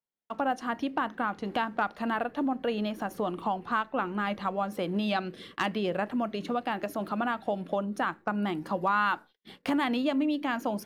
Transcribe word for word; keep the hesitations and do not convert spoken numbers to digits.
ประชาธิปัตย์กล่าวถึงการปรับคณะรัฐมนตรีในสัดส่วนของพรรคหลังนายถาวรเสนเนียมอดีตรัฐมนตรีช่วยว่าการกระทรวงคมนาคมพ้นจากตำแหน่งค่ะว่าขณะนี้ยังไม่มีการส่ง